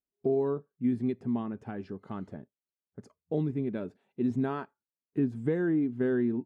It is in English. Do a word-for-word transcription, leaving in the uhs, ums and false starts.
or using it to monetize your content. That's the only thing it does. It is not, it is very, very